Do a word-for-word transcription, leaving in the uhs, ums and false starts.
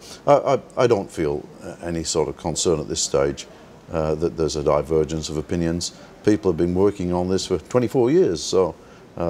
I, I, I don't feel any sort of concern at this stage uh, that there's a divergence of opinions. People have been working on this for twenty-four years, so uh,